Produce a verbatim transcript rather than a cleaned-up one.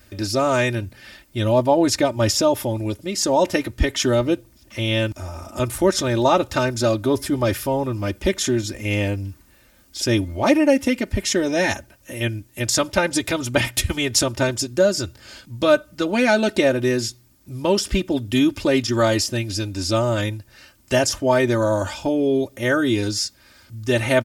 design. And, you know, I've always got my cell phone with me, so I'll take a picture of it. And uh, unfortunately, a lot of times I'll go through my phone and my pictures and say, why did I take a picture of that? And and sometimes it comes back to me and sometimes it doesn't. But the way I look at it is most people do plagiarize things in design. That's why there are whole areas that have